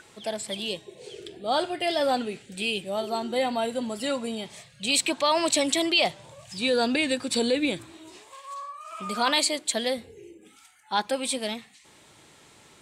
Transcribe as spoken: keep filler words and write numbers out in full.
वो तरफ सजी है। लाल पटेल अजान भाई जी। यार अजान भाई हमारी तो मज़े हो गई हैं जी। इसके पाँव में छन छन भी है जी। अजान भाई देखो छल्ले भी हैं, दिखाना इसे छल्ले, हाथों पीछे करें।